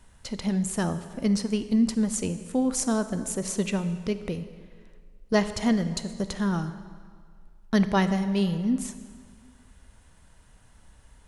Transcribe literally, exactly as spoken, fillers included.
himself into the intimacy of four servants of Sir John Digby, Lieutenant of the Tower, and by their means